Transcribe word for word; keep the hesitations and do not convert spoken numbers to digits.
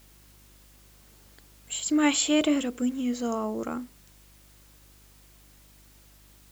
седьмая серия рабыня изаура